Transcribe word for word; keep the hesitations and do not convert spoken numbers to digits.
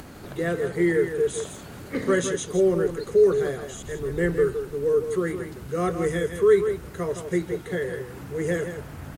gather here at this precious corner at the courthouse and remember the word freedom. God, we have freedom because people care. We have